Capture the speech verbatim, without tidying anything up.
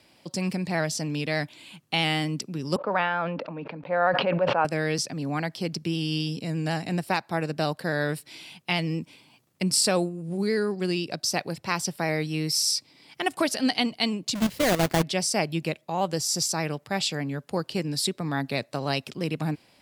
built-in comparison meter, and we look around and we compare our kid with others, and we want our kid to be in the in the fat part of the bell curve. And and so we're really upset with pacifier use. And of course, and, and and to be fair, like I just said, you get all this societal pressure, and your poor kid in the supermarket, the like lady behind